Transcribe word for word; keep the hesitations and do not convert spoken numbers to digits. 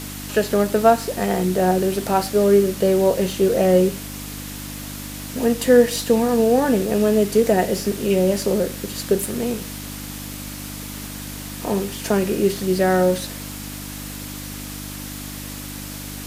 just north of us, and uh, there's a possibility that they will issue a winter storm warning, and when they do that, it's an E A S alert, which is good for me. Oh, I'm just trying to get used to these arrows.